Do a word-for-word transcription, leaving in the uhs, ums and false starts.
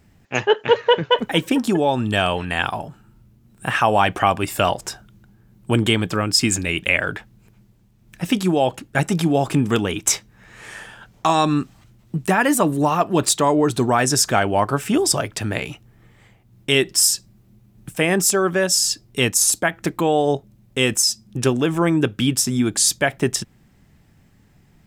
I think you all know now how I probably felt when Game of Thrones season eight aired. I think you all I think you all can relate. Um that is a lot what Star Wars The Rise of Skywalker feels like to me. It's fan service, it's spectacle, it's delivering the beats that you expect it to.